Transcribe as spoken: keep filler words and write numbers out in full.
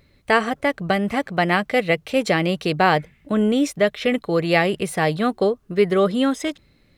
ताहतक बंधक बनाकर रखे जाने के बाद उन्नीस दक्षिण कोरियाई ईसाइयों को विद्रोहियों से